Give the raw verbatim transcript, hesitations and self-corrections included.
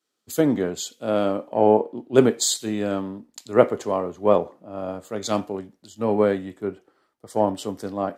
fingers uh, or limits the um, the repertoire as well. Uh, for example, there's no way you could perform something like